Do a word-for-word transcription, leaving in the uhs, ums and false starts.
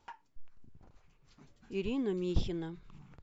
ирина михина